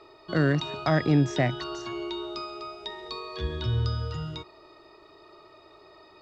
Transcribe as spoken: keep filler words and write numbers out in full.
Earth are insects.